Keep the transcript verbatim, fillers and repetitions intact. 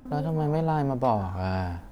แล้วทำไมไม่ไลน์มาบอกอ่ะ